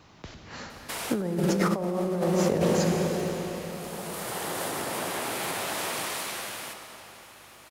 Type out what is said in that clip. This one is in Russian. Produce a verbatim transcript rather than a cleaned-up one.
Найти холодное сердце.